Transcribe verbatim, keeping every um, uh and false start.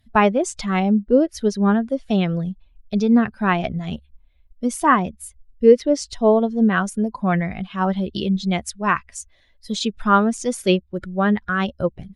By this time, Boots was one of the family and did not cry at night. Besides, Boots was told of the mouse in the corner and how it had eaten Jeanette's wax, so she promised to sleep with one eye open.